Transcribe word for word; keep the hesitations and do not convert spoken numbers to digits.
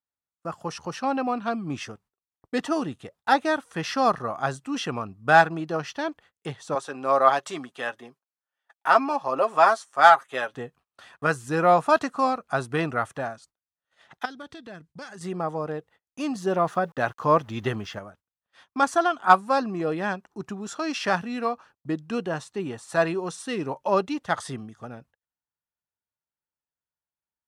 و خوشخوشانمان هم میشد. به طوری که اگر فشار را از دوشمان بر می داشتن احساس ناراحتی می کردیم. اما حالا وضع فرق کرده و ظرافت کار از بین رفته است. البته در بعضی موارد این ظرافت در کار دیده می شود. مثلا اول می آیند اتوبوس‌های شهری را به دو دسته سریع السیر و عادی تقسیم می کنند.